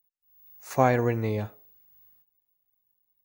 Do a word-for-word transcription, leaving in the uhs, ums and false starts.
Fáirithnéa